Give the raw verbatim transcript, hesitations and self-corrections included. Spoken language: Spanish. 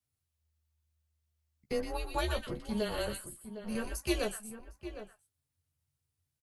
Es muy bueno porque las, digamos que las